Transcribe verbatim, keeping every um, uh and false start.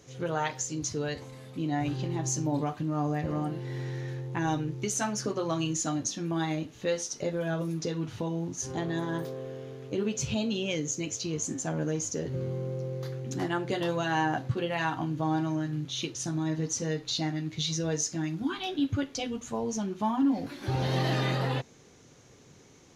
relax into it. You know, you can have some more rock and roll later on. Um, this song's called The Longing Song. It's from my first ever album, Deadwood Falls, and uh, it'll be ten years next year since I released it. And I'm going to uh, put it out on vinyl and ship some over to Shannon, because she's always going, why don't you put Deadwood Falls on vinyl?